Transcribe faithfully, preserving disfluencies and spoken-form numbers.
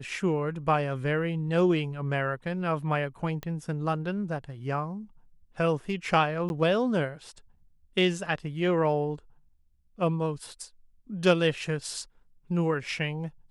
assured by a very knowing American of my acquaintance in London that a young, healthy child, well nursed, is at a year old a most delicious, nourishing,